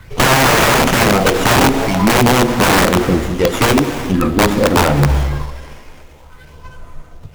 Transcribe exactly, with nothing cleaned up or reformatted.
pidiendo por la reconciliación de los dos hermanos.